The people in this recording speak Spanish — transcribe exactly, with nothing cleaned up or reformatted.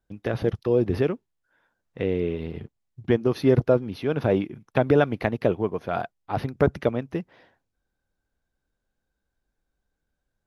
hacer todo desde cero, eh, cumpliendo ciertas misiones. Ahí cambia la mecánica del juego. O sea, hacen prácticamente